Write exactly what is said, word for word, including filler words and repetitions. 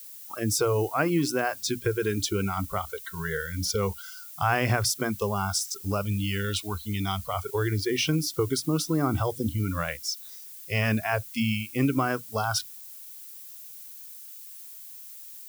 And so I use that to pivot into a nonprofit career. And so I have spent the last eleven years working in nonprofit organizations focused mostly on health and human rights. And at the end of my last